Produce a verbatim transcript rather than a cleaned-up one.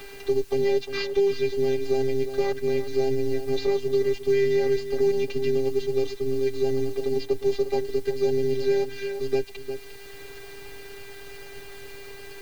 Чтобы понять, что здесь на экзамене, как на экзамене, но сразу говорю, что я ярый сторонник единого государственного экзамена, потому что просто так этот экзамен нельзя сдать.